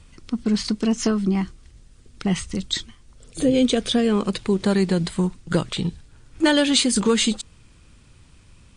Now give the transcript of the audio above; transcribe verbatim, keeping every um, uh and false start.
po prostu pracownia plastyczna. Zajęcia trwają od półtorej do dwóch godzin. Należy się zgłosić